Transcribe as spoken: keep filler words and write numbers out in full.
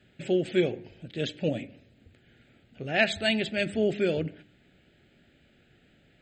fulfilled at this point. The last thing that's been fulfilled